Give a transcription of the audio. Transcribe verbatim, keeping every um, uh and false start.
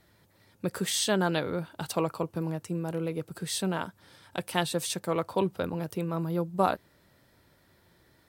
med kurserna nu, att hålla koll på hur många timmar du lägger på kurserna. Att kanske försöka hålla koll på hur många timmar man jobbar.